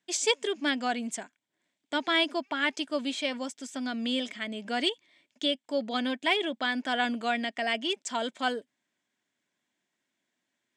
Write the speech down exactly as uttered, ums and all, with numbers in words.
निश्चित रूपमा गरिन्छ! तपाईँको पार्टीको विषयवस्तुसँग मेल खाने गरी केकको बनोटलाई रूपान्तरण गर्नाका लागि छलफल।